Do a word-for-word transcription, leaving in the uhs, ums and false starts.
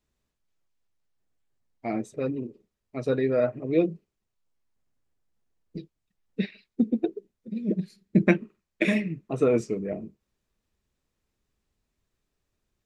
عسل. عسل ايه بقى، ابيض؟ عسل اسود يعني.